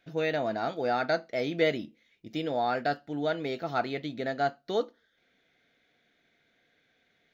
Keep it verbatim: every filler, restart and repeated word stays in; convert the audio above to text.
හොයනවා නම් ඔයාටත් ඇයි බැරි. ඉතින් ඔයාලටත් පුළුවන් මේක හරියට ඉගෙන ගත්තොත්